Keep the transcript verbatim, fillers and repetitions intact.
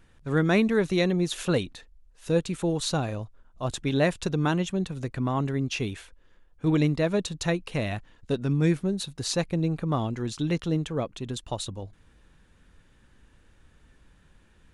The remainder of the enemy's fleet, thirty-four sail, are to be left to the management of the Commander-in-Chief, who will endeavour to take care that the movements of the second-in-command are as little interrupted as possible.